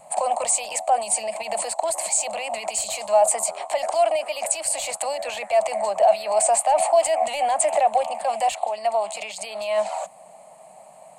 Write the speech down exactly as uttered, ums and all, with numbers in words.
В конкурсе исполнительных видов искусств «Сибры-две тысячи двадцать». Фольклорный коллектив существует уже пятый год, а в его состав входят двенадцать работников дошкольного учреждения.